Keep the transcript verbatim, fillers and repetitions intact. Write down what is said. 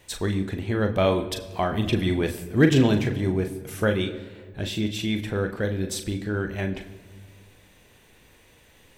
It's where you can hear about our interview with, original interview with Freddie as she achieved her accredited speaker and